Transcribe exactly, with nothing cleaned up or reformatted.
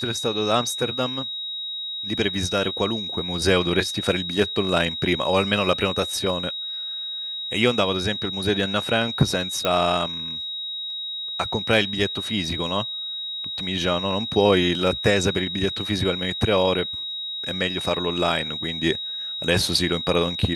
Sei stato ad Amsterdam, lì per visitare qualunque museo dovresti fare il biglietto online prima, o almeno la prenotazione. E io andavo ad esempio al museo di Anna Frank senza mm, a comprare il biglietto fisico, no? Tutti mi dicevano, no, non puoi, l'attesa per il biglietto fisico è almeno di tre ore, è meglio farlo online, quindi adesso sì, l'ho imparato anch'io.